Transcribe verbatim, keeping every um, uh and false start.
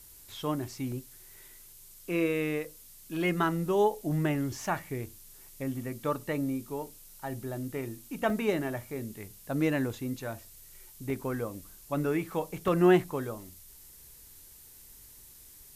son así, eh, le mandó un mensaje el director técnico al plantel y también a la gente, también a los hinchas de Colón, cuando dijo, esto no es Colón.